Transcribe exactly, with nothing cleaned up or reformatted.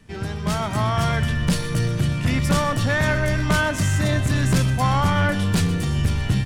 In my heart keeps on tearing my senses apart.